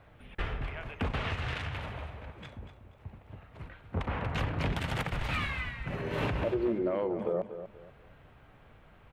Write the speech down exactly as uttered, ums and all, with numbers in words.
How does he know, bro?